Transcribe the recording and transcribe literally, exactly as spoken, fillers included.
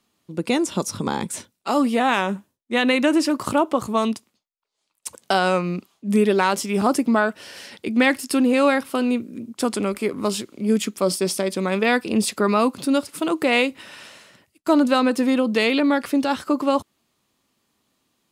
bekend had gemaakt. Oh ja. Ja, nee, dat is ook grappig, want um, die relatie die had ik, maar ik merkte toen heel erg van, ik zat toen ook, was, YouTube was destijds al mijn werk, Instagram ook. Toen dacht ik van, oké, okay, ik kan het wel met de wereld delen, maar ik vind het eigenlijk ook wel